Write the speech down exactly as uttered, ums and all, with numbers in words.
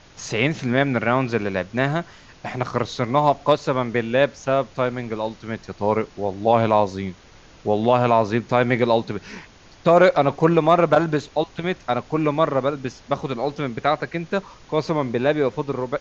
تسعين في المية من الراوندز اللي لعبناها احنا خسرناها قسما بالله بسبب تايمنج الالتيميت يا طارق. والله العظيم والله العظيم تايمنج الالتيميت. طارق انا كل مره بلبس التيميت، انا كل مره بلبس باخد الالتيميت بتاعتك انت قسما بالله بيبقى فاضل ربع